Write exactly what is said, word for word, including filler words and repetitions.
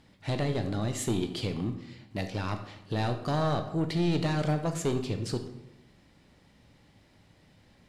ให้ได้อย่างน้อยสี่เข็มนะครับแล้วก็ผู้ที่ได้รับวัคซีนเข็มสุด